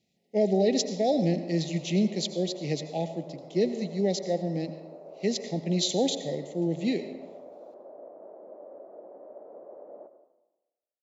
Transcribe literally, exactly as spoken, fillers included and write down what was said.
Well, the latest development is Eugene Kaspersky has offered to give the U S government his company's source code for review.